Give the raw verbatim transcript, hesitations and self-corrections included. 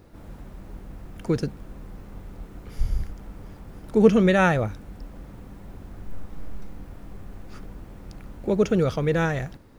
กูจะกูกูทนไม่ได้ว่ะกูว่ากูทนอยู่กับเขาไม่ได้อะ